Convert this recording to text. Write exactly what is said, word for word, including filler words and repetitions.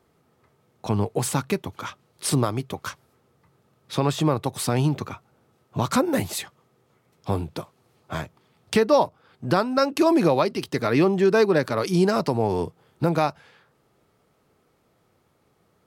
このお酒とかつまみとかその島の特産品とか分かんないんですよほんと。はい。けどだんだん興味が湧いてきてからよんじゅう代ぐらいからいいなと思う。なんか